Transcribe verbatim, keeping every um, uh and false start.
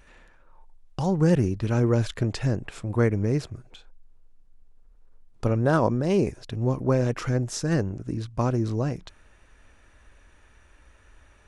Already did I rest content from great amazement, but am now amazed in what way I transcend these bodies' light.